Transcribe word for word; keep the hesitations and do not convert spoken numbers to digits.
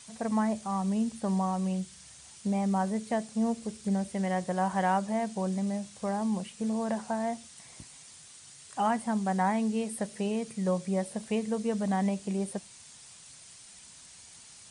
फरमाए आमीन सुम्मा आमीन। मैं माज़रत चाहती हूँ, कुछ दिनों से मेरा गला ख़राब है, बोलने में थोड़ा मुश्किल हो रहा है। आज हम बनाएंगे सफ़ेद लोबिया। सफ़ेद लोबिया बनाने के लिए सब